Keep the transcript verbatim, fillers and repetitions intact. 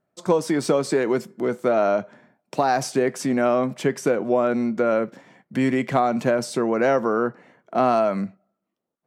closely associated with, with uh, plastics, you know, chicks that won the beauty contests or whatever. Um,